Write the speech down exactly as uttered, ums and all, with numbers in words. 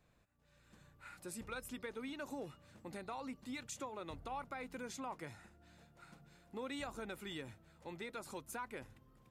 Da sind plötzlich Beduinen gekommen und haben alle Tiere gestohlen und die Arbeiter erschlagen. Nur ich konnte fliehen, um dir das zu sagen.